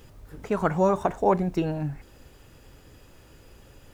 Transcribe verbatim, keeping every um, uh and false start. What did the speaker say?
พี่ขอโทษขอโทษจริงๆ